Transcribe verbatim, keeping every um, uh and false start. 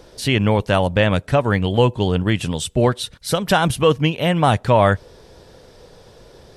C N North Alabama, covering local and regional sports, sometimes both me and my car